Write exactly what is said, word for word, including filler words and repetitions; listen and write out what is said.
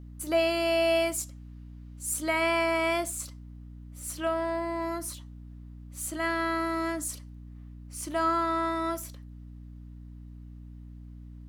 slæst, slæst, slåst, slæst, slåst.